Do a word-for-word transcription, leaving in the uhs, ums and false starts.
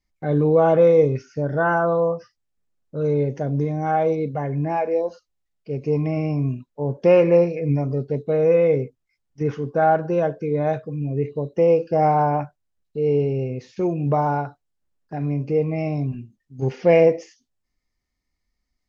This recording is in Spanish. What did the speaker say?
hay lugares cerrados, eh, también hay balnearios que tienen hoteles en donde usted puede disfrutar de actividades como discoteca, eh, zumba, también tienen buffets.